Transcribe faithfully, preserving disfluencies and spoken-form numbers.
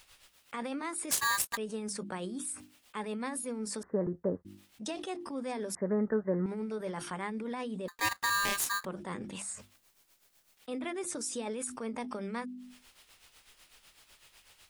Además es estrella en su país, además de un socialité, ya que acude a los eventos del mundo de la farándula y de importantes. En redes sociales cuenta con más